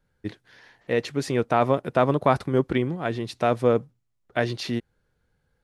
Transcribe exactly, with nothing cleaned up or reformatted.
É tipo assim, eu tava, eu tava no quarto com meu primo, a gente tava. A gente